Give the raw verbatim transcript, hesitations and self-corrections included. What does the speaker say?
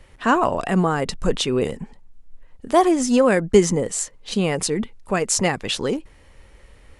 How am I to put you in?" "That is your business," she answered, quite snappishly.